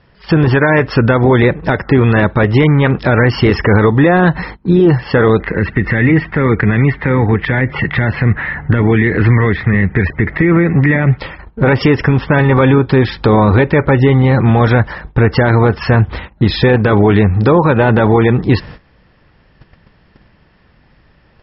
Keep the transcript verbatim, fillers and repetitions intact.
назіраецца даволі актыўнае падзенне расійскага рубля і сярод спецыялістаў, эканамістаў гучаць часам даволі змрочныя перспектывы для расійскай нацыянальнай валюты, што гэтае падзенне можа працягвацца яшчэ даволі доўга, да, даволі істотна.